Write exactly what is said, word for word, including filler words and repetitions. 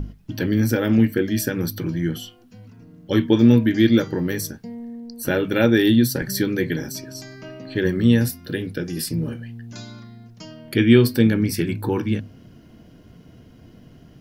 y también hará muy feliz a nuestro Dios. Hoy podemos vivir la promesa: saldrá de ellos acción de gracias. Jeremías treinta, diecinueve. Que Dios tenga misericordia